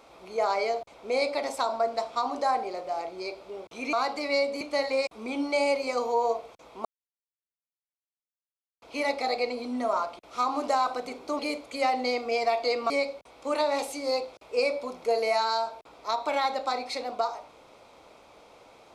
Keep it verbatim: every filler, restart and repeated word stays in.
ගිය අය මේකට සම්බන්ධ හමුදා නිලධාරියෙක් ගිරි මාධ්‍යවේදීතලේ මින්නේරිය හෝ හිර කරගෙන ඉන්නවා. හමුදාපති තුගිත් කියන්නේ මේ රටේ පුරවැසියෙක්. ඒ පුද්ගලයා අපරාධ පරීක්ෂණ